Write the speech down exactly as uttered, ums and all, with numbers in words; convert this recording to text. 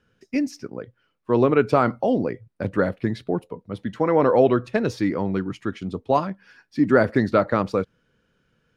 instantly for a limited time only at DraftKings Sportsbook. Must be twenty-one or older. Tennessee only. Restrictions apply. See DraftKings dot com slash